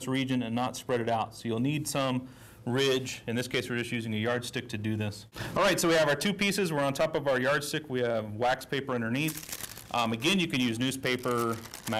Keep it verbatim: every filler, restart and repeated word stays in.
region and not spread it out. So you'll need some ridge. In this case, we're just using a yardstick to do this. All right, so we have our two pieces. We're on top of our yardstick. We have wax paper underneath. Um, again, you can use newspaper,